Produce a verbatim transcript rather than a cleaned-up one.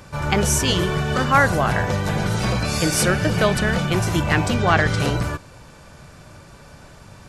and C for hard water. Insert the filter into the empty water tank